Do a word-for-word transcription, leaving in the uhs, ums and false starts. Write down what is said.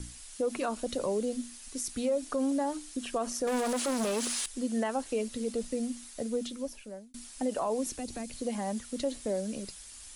Loki offered to Odin the spear Gungnir, which was so wonderfully made that it never failed to hit the thing at which it was thrown, and it always sped back to the hand which had thrown it.